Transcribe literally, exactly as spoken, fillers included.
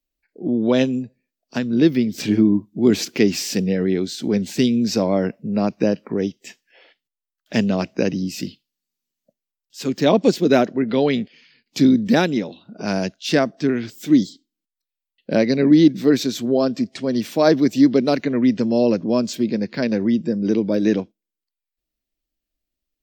when I'm living through worst-case scenarios, when things are not that great and not that easy. So to help us with that, we're going to Daniel uh, chapter three. I'm going to read verses one to twenty-five with you, but not going to read them all at once. We're going to kind of read them little by little.